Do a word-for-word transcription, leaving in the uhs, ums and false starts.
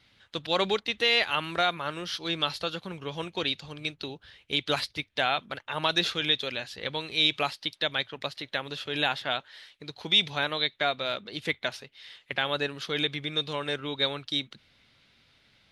তো পরবর্তীতে আমরা মানুষ ওই মাছটা যখন গ্রহণ করি তখন কিন্তু এই প্লাস্টিকটা মানে আমাদের শরীরে চলে আসে, এবং এই প্লাস্টিকটা মাইক্রোপ্লাস্টিকটা আমাদের শরীরে আসা কিন্তু খুবই ভয়ানক একটা ইফেক্ট আছে। এটা আমাদের শরীরে বিভিন্ন ধরনের রোগ, এমনকি